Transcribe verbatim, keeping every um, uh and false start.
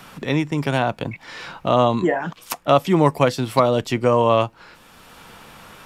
anything could happen. Um, yeah. A few more questions before I let you go. Uh,